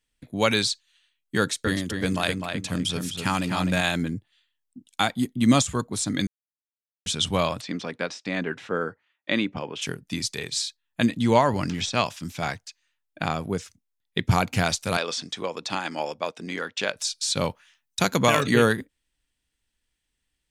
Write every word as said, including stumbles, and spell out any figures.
What has your experience, experience been, like been like in terms, in terms of, of counting, counting on them? And I, you, you must work with some industries as well. It seems like that's standard for any publisher these days. And you are one yourself, in fact, uh, with a podcast that I listen to all the time, all about the New York Jets. So talk about your...